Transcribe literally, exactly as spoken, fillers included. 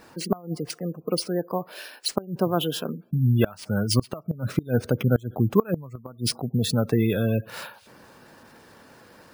z małym dzieckiem po prostu jako swoim towarzyszem. Jasne. Zostawmy na chwilę w takim razie kulturę i może bardziej skupmy się na tej